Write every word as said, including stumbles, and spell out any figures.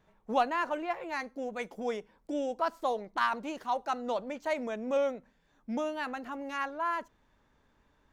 หัวหน้าเขาเรียกให้งานกูไปคุยกูก็ส่งตามที่เขากำหนดไม่ใช่เหมือนมึงมึงอ่ะมันทำงานล่า